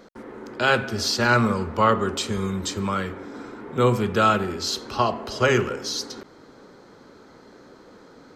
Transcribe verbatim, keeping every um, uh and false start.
Add the Samuel Barber tune to my Novedades pop playlist.